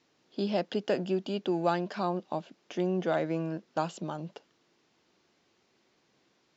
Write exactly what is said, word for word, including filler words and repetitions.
he had pleaded guilty to one count of drink driving last month